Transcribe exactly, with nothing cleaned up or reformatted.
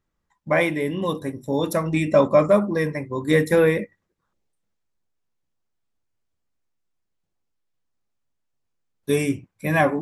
bay đến một thành phố xong đi tàu cao tốc lên thành phố kia chơi ấy. Tùy, cái nào cũng